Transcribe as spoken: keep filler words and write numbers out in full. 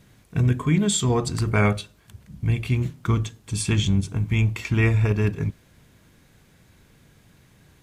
And the Queen of Swords is about making good decisions and being clear-headed and